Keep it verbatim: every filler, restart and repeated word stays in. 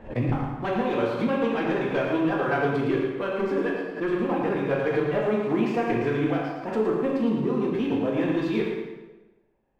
And like many of us, you might think identity theft will never happen to you. But consider this, there's a new identity theft victim every three seconds in the U S. That's over fifteen million people by the end of this year.